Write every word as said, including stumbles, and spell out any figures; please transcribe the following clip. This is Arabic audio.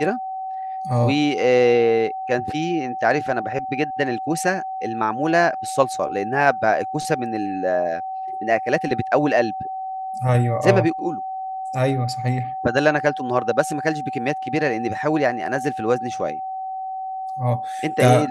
اه. وكان في، انت عارف انا بحب جدا الكوسه المعموله بالصلصه، لانها ب- الكوسه من ال- من الاكلات اللي بتقوي القلب ايوه. زي ما اه. بيقولوا. ايوه صحيح. فده اللي انا اكلته النهارده، بس ما اكلتش بكميات كبيره لاني بحاول يعني انزل في الوزن شويه. اه. انت ايه؟